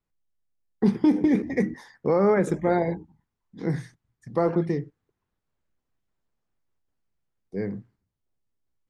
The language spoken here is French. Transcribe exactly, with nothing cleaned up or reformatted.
Ouais, ouais, ouais, c'est pas, c'est pas à côté. Euh,